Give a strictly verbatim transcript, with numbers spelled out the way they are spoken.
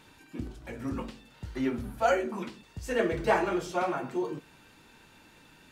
I don't know. You're very good. Say the McDonald's, I'm sorry, I'm